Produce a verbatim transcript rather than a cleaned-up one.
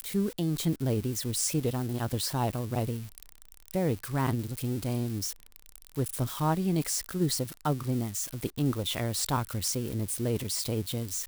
Two ancient ladies were seated on the other side already, very grand-looking dames, with the haughty and exclusive ugliness of the English aristocracy in its later stages.